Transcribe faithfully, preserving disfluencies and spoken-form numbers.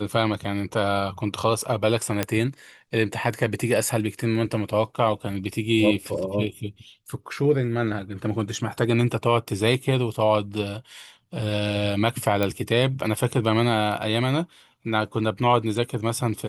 فاهمك. يعني انت كنت خلاص بقالك سنتين، الامتحانات كانت بتيجي اسهل بكتير مما انت متوقع، وكانت بتيجي بالظبط، في في اه. في, في قشور المنهج. انت ما كنتش محتاج ان انت تقعد تذاكر وتقعد آه، مكفي على الكتاب. انا فاكر بامانه ايام انا إن كنا بنقعد نذاكر مثلا في